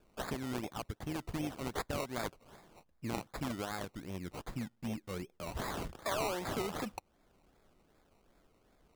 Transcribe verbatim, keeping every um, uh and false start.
seemingly opportunities, and it's spelled like not T Y at the end, it's T E A S. Oh, so it's a